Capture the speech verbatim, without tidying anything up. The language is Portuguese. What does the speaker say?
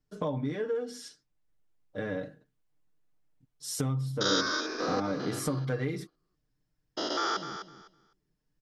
Palmeiras, é, Santos também. Ah, esses são três.